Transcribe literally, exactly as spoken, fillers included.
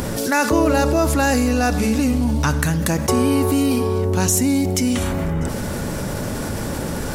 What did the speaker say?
Nagula po fly la bilimu Akanka T V Pasiti